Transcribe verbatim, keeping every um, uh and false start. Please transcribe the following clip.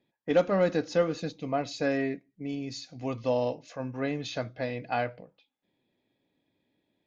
It operated services to Marseille, Nice, Bordeaux from Reims Champagne Airport.